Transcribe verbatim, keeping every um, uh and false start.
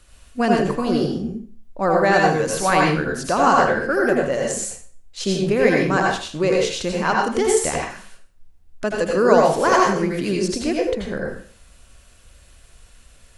When the queen, or rather the swineherd's daughter, heard of this, she very much wished to have the distaff, but the girl flatly refused to give it to her.